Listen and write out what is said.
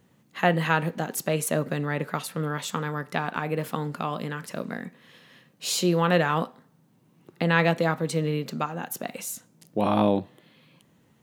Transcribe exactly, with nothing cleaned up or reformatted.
had had that space open right across from the restaurant I worked at. I get a phone call in October. She wanted out, and I got the opportunity to buy that space. Wow.